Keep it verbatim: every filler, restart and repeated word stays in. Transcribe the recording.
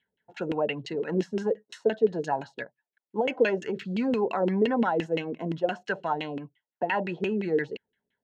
for the wedding too. And this is a, such a disaster. Likewise, if you are minimizing and justifying bad behaviors